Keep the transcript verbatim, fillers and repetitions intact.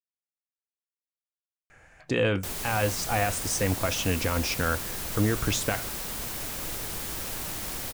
As I asked the same question to John Schnurr, from your perspective,